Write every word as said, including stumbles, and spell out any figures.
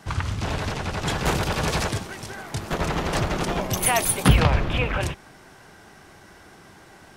Tag secure. Kill confirmed.